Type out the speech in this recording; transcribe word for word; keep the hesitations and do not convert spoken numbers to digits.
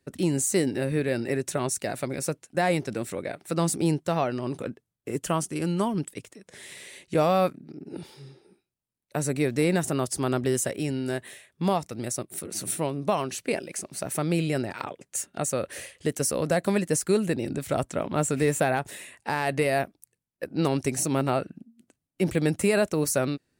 att insyn hur den eritreanska familjen, så att det är ju inte en dum fråga. För de som inte har någon trans, det är enormt viktigt. Jag, alltså gud, det är nästan något som man har blivit så här inmatad med som, för, som från barnspel liksom. Så här, familjen är allt. Alltså lite så. Och där kommer lite skulden in du pratar om. Alltså det är så här, är det någonting som man har implementerat och sen